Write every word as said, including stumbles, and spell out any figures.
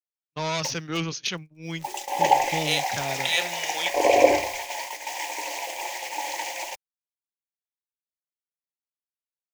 Nossa, meu Salsicha é muito bom, cara. É, é muito bom.